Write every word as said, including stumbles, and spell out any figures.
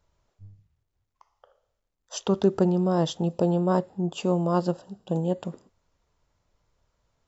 что ты понимаешь не понимать ничего мазов то нету